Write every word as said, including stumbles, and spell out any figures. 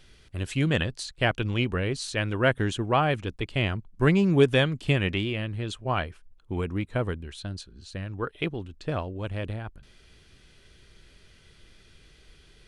In a few minutes, Captain Libres and the wreckers arrived at the camp, bringing with them Kennedy and his wife, who had recovered their senses and were able to tell what had happened.